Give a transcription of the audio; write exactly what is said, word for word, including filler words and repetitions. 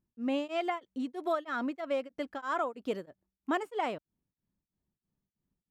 മേലാൽ ഇതുപോലെ അമിത വേഗത്തിൽ കാർ ഓടിക്കരുത്. മനസ്സിലായോ?